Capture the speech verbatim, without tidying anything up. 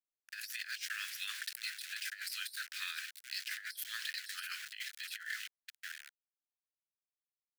As the astronauts looked into the translucent pod, it transformed into a healthy material.